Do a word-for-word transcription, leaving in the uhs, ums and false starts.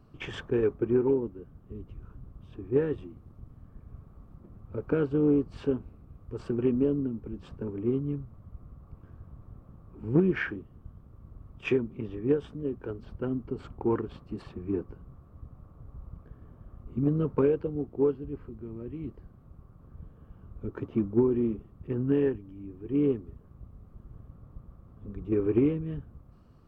Физическая природа этих связей оказывается по современным представлениям выше, чем известная константа скорости света. Именно поэтому Козырев и говорит о категории энергии время, где время